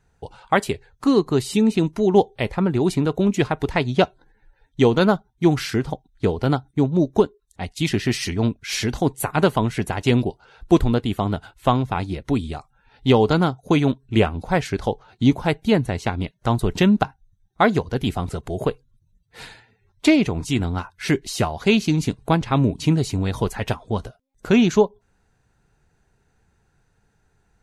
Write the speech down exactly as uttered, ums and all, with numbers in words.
而且各个猩猩部落，哎，他们流行的工具还不太一样，有的呢用石头，有的呢用木棍，哎，即使是使用石头砸的方式砸坚果，不同的地方呢方法也不一样。有的呢会用两块石头一块垫在下面当做砧板，而有的地方则不会。这种技能啊是小黑猩猩观察母亲的行为后才掌握的，可以说